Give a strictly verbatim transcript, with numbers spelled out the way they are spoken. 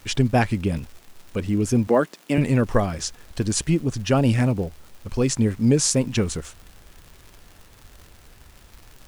pushed him back again, but he was embarked in an enterprise to dispute with Johnny Hannibal, a place near Miss Saint Joseph.